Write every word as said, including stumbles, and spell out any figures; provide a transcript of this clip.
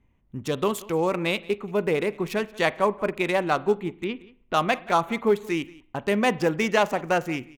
ਜਦੋਂ ਸਟੋਰ ਨੇ ਇੱਕ ਵਧੇਰੇ ਕੁਸ਼ਲ ਚੈੱਕਆਉਟ ਪ੍ਰਕਿਰਿਆ ਲਾਗੂ ਕੀਤੀ ਤਾਂ ਮੈਂ ਕਾਫ਼ੀ ਖੁਸ਼ ਸੀ ਅਤੇ ਮੈਂ ਜਲਦੀ ਜਾ ਸਕਦਾ ਸੀ।